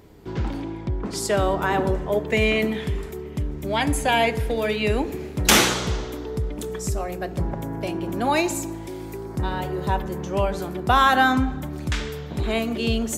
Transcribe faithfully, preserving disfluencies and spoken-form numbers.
So I will open one side for you. Sorry about the banging noise. Uh, you have the drawers on the bottom, hangings.